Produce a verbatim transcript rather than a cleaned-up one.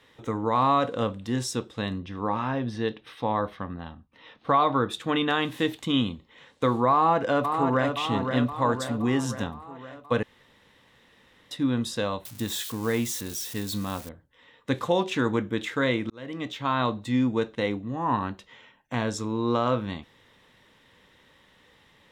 The rod of discipline drives it far from them. Proverbs twenty-nine fifteen. The rod of correction imparts wisdom, but to himself disgraces his mother. The culture would betray letting a child do what they want as loving.